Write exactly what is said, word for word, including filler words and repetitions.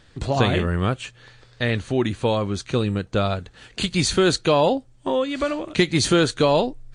Play. Thank you very much. And forty-five was Kelly McDard. Kicked his first goal. Oh, yeah, but... Kicked his first goal